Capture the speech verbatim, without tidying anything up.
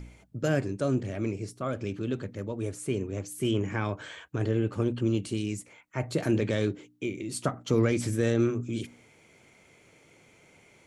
burden, doesn't it? I mean, historically, if we look at what we have seen, we have seen how minority communities had to undergo structural racism.